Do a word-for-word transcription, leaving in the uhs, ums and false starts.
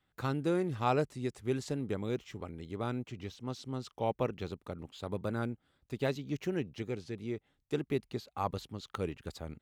خاندٲنی حالت یَتھ وِلسن بٮ۪مٲرۍ چھِ وننہٕ یِوان چھِ جسمس منٛز کاپر جذب کرنُک سبب بنان تِکیازِ یہِ چھُنہٕ جگرٕ ذریعہٕ تِلہٕ پٮ۪تِکِس آبس منٛز خارج گژھان۔